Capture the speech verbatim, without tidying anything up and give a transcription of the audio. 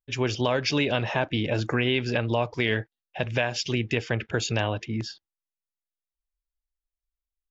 was largely unhappy as Graves and Locklear had vastly different personalities.